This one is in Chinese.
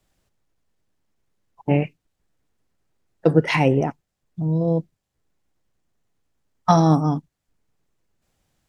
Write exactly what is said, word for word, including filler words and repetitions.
哎，都不太一样。哦，嗯嗯